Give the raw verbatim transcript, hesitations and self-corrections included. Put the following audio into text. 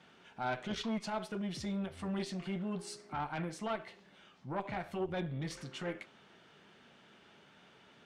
Uh, cushiony tabs that we've seen from recent keyboards, uh, and it's like Roccat thought they'd missed the trick.